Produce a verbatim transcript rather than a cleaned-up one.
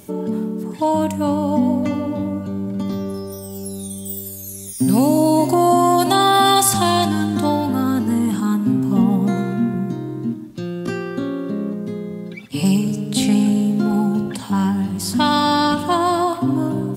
버려 노고나 사는 동안에 한번 잊지 못할 사람을